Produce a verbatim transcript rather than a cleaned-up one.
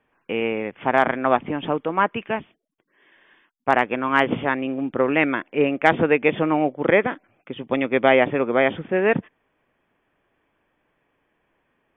eh, fará renovacións automáticas para que non haxa ningún problema. E en caso de que eso non ocorrera, que supoño que vai a ser o que vai a suceder,